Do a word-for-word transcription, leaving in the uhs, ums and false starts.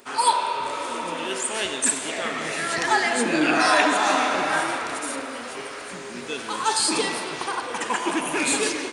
No jest fajnie, z komputerami. Ale...